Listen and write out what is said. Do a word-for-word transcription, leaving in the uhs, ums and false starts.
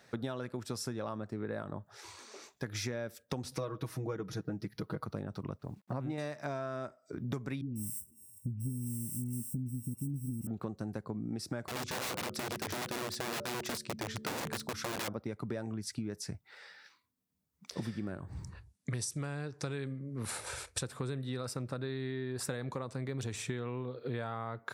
hodně, ale už zase děláme ty videa, no. Takže v tom stylu to funguje dobře, ten TikTok, jako tady na tohleto. Hlavně uh, dobrý content, jako my jsme jako producenti, takže to nejsou na český, takže to je zkoušeli dávat jakoby anglické věci. Uvidíme, no. My jsme tady v předchozím díle jsem tady s Rayem Konatengem řešil, jak